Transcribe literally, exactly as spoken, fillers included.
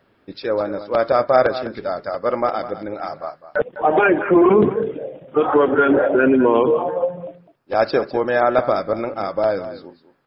cewa natsuwa ta fara shimfiɗa tabarma a birnin Aba. Ya ce komai ya lafa a birnin Aba yanzu.